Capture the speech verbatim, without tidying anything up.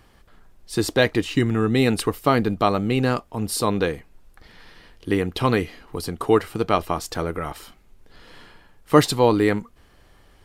Suspected human remains were found in Ballymena on Sunday. Liam Tunney was in court for the Belfast Telegraph. First of all, Liam,